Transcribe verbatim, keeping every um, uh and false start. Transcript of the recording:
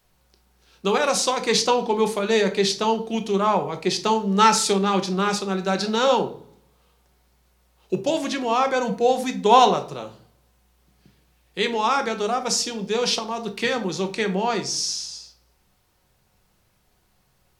Não era só a questão, como eu falei, a questão cultural, a questão nacional, de nacionalidade, não. O povo de Moabe era um povo idólatra. Em Moabe adorava-se um deus chamado Quemos ou Quemós.